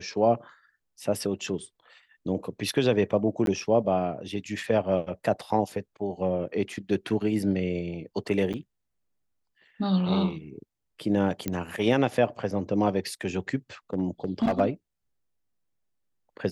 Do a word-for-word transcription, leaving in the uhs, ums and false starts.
choix, ça, c'est autre chose. Donc, puisque je n'avais pas beaucoup le choix, bah, j'ai dû faire euh, quatre ans en fait, pour euh, études de tourisme et hôtellerie, Oh là. et qui n'a, qui n'a rien à faire présentement avec ce que j'occupe comme, comme Mhm. travail.